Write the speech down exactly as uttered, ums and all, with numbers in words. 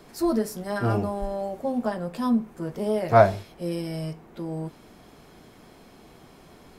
そうですね、うん、あの今回のキャンプで、はい、えー、っと